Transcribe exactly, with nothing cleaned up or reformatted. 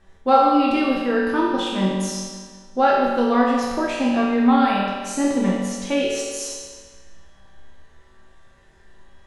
What will you do with your accomplishments? What with the largest portion of your mind, sentiments, tastes?